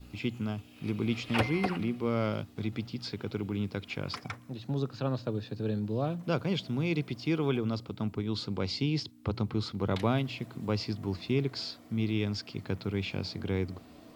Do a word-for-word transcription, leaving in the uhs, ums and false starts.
исключительно либо личная жизнь, либо репетиции, которые были не так часто. То есть музыка все равно с тобой все это время была? Да, конечно, мы репетировали, у нас потом появился басист, потом появился барабанщик, басист был Феликс Миренский, который сейчас играет